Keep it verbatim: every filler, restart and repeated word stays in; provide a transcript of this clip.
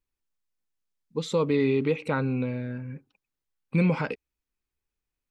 بص هو بي- بيحكي عن آه، اتنين محققين.